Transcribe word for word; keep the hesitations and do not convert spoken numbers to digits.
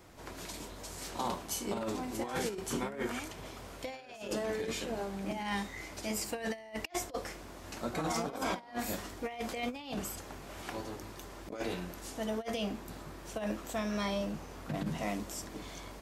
哦，uh, marriage. 对 ，marriage. Yeah, it's for the guest book. A guest book. Have okay. Write their names. For the wedding. For the wedding, from from my grandparents.